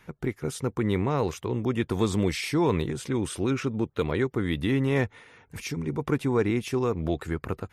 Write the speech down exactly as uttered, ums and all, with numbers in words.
прекрасно понимал, что он будет возмущен, если услышит, будто мое поведение в чем-либо противоречило букве протокола.